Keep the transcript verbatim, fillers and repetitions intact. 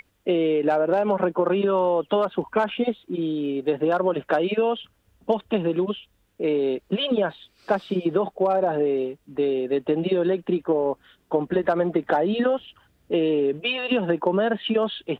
Eh, la verdad hemos recorrido todas sus calles y desde árboles caídos, postes de luz, eh, líneas, casi dos cuadras de, de, de tendido eléctrico completamente caídos, eh, vidrios de comercios